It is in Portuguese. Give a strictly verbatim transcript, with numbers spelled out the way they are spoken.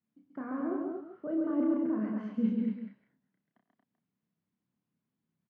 Carro foi Mario Kart.